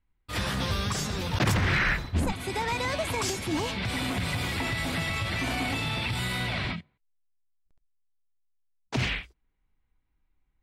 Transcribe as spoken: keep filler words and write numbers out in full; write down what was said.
すがはローグさんですね。